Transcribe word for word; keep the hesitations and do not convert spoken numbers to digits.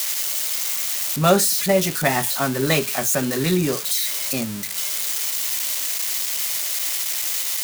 Most pleasure crafts on the lake are from the Lillooet End.